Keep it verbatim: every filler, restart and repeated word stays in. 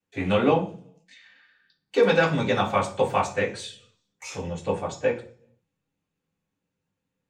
σύνολο. Και μετά έχουμε και ένα fast, το FastX, το γνωστό FastX.